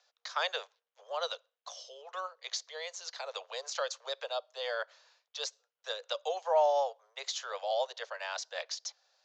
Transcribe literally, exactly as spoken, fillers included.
kind of one of the colder experiences. Kind of the wind starts whipping up there. Just the the overall mixture of all the different aspects